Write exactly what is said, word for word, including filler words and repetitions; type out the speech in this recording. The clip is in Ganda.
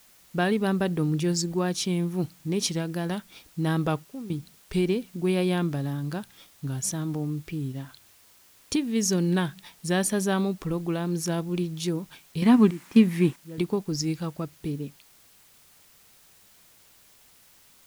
Baali bambadde omujoozi gwa kyenvu n'ekiragala namba kkumi Pele gwe yayambalanga ng'asamba omupiira. Ttiivi zonna zaasazaamu pulogulaamu za bulijjo era buli ttiivi yaliko okuziika kwa Pele.